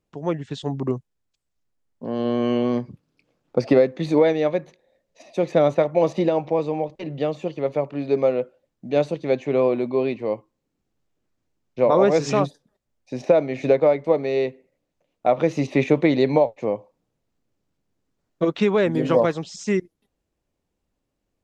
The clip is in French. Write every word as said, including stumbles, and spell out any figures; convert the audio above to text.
pour moi, il lui fait son boulot. Hum, Parce qu'il va être plus. Ouais, mais en fait, c'est sûr que c'est un serpent. S'il a un poison mortel, bien sûr qu'il va faire plus de mal. Bien sûr qu'il va tuer le, le gorille, tu vois. Genre, Bah en ouais, vrai, c'est c'est ça. juste. C'est ça, mais je suis d'accord avec toi. Mais après, s'il se fait choper, il est mort, tu vois. Ok, ouais, Il est mais genre, par mort. exemple, si c'est